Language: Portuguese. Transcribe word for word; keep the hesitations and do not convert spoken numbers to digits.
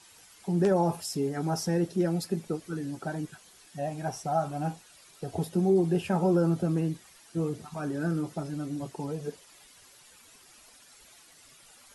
com The Office. É uma série que é um escritor, o cara é engraçado, né? Eu costumo deixar rolando também, tô trabalhando, fazendo alguma coisa.